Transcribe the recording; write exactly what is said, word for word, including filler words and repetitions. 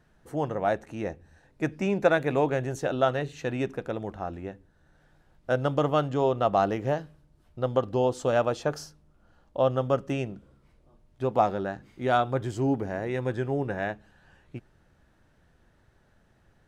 Phone روایت کی ہے کہ تین طرح کے لوگ ہیں جن سے اللہ نے شریعت کا قلم اٹھا لیا ہے. نمبر ون جو نابالغ ہے، نمبر دو سویا ہوا شخص، اور نمبر تین جو پاگل ہے یا مجذوب ہے یا مجنون ہے.